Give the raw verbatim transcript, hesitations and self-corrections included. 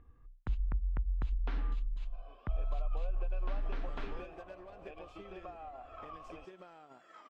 para poder tener lo antes posible, tener lo antes posible en el sistema